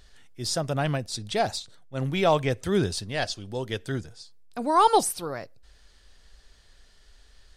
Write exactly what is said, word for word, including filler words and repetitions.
is something I might suggest when we all get through this. And yes, we will get through this. And we're almost through it.